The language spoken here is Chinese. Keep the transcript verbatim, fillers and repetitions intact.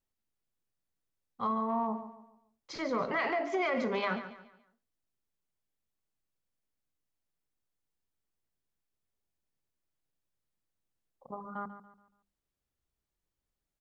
哦，这种，那那质量怎么样？哇，